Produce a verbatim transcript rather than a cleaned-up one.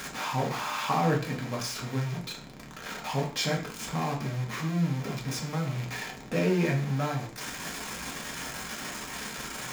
how hard it was to wait, how Jack thought and dreamed of this money day and night.